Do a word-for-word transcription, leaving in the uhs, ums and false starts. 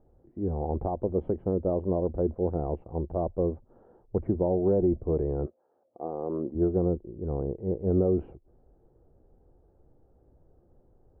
you know, on top of a six hundred thousand dollars paid for house, on top of what you've already put in, um, you're going to, you know, in, in those